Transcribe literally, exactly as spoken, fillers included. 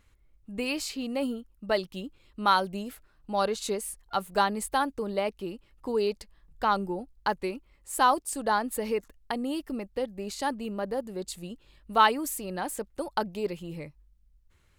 ਦੇਸ਼ ਹੀ ਨਹੀਂ ਬਲਕਿ ਮਾਲਦੀਵ, ਮਾਰੀਸ਼ਸ, ਅਫ਼ਗ਼ਾਨਿਸਤਾਨ ਤੋਂ ਲੈ ਕੇ ਕੁਵੈਤ, ਕਾਂਗੋ ਅਤੇ ਸਾਊਥ ਸੁਡਾਨ ਸਹਿਤ ਅਨੇਕ ਮਿੱਤਰ ਦੇਸ਼ਾਂ ਦੀ ਮਦਦ ਵਿੱਚ ਵੀ ਵਾਯੂ ਸੈਨਾ ਸਭ ਤੋਂ ਅੱਗੇ ਰਹੀ ਹੈ।